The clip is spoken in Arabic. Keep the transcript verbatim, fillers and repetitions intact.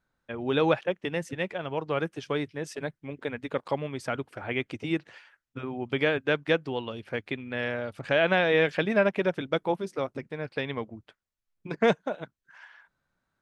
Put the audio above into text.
ولو احتجت ناس هناك، انا برضو عرفت شويه ناس هناك ممكن اديك ارقامهم يساعدوك في حاجات كتير. وبجد ده بجد والله. فكن فانا خلينا انا كده في الباك اوفيس، لو احتجتني هتلاقيني موجود.